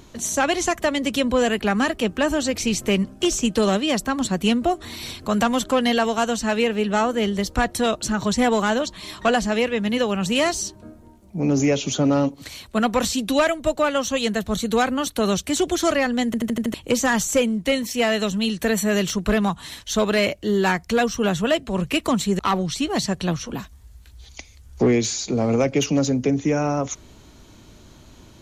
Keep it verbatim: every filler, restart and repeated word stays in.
saber exactamente quién puede reclamar, qué plazos existen y si todavía estamos a tiempo, contamos con el abogado Xavier Bilbao del despacho San José Abogados. Hola Xavier, bienvenido, buenos días. Buenos días, Susana. Bueno, por situar un poco a los oyentes, por situarnos todos, ¿qué supuso realmente esa sentencia de dos mil trece del Supremo sobre la cláusula suela y por qué considera abusiva esa cláusula? Pues la verdad que es una sentencia